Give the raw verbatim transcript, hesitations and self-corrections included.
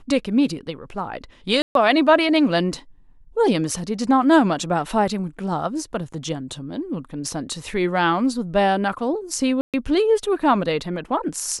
Dick immediately replied, "You or anybody in England." William said he did not know much about fighting with gloves, but if the gentleman would consent to three rounds with bare knuckles, he would be pleased to accommodate him at once.